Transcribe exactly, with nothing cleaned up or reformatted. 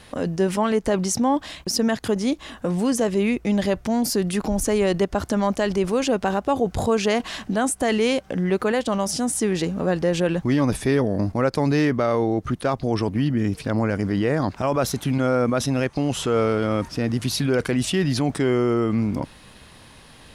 devant l'établissement. Ce mercredi, vous avez eu une réponse du conseil départemental des Vosges par rapport au projet d'installer le collège dans l'ancien C E G au Val d'Ajol. Oui, en effet, on, on l'attendait bah, au plus tard pour aujourd'hui, mais finalement elle est arrivée hier. Alors bah, c'est, une, bah, c'est une réponse, euh, c'est difficile de la qualifier, disons que... Euh,